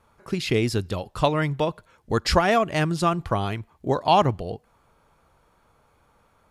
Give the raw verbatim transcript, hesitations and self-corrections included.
Clichés adult coloring book, or try out Amazon Prime or Audible.